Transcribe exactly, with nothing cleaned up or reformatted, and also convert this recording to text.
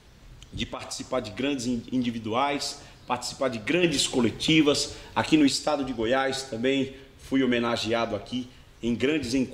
de participar de grandes individuais, participar de grandes coletivas. Aqui no estado de Goiás também fui homenageado aqui em grandes encontros.